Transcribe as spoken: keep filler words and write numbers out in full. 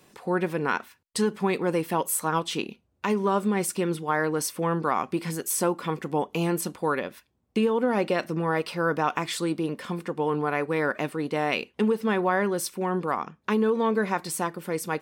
supportive enough to the point where they felt slouchy. I love my Skims wireless form bra because it's so comfortable and supportive. The older I get, the more I care about actually being comfortable in what I wear every day. And with my wireless form bra, I no longer have to sacrifice my